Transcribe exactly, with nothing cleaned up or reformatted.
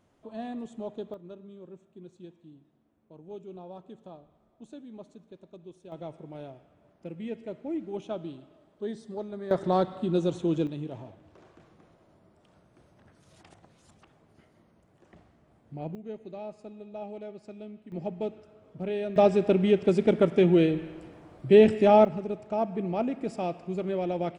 तो ऐन उस मौके पर नरमी और रिफ़्क़ की नसीहत की और वो जो नावाकिफ़ था उसे भी मस्जिद के तक़द्दुस से आगाह फरमाया। तरबियत का कोई गोशा भी तो इस मोहल्ले में अखलाक की नज़र से ओझल नहीं रहा। महबूब खुदा सल्लल्लाहु अलैहि वसल्लम की मोहब्बत भरे अंदाज़े तरबियत का जिक्र करते हुए बेख्तियार हज़रत काब बिन मालिक के साथ गुजरने वाला वाक़या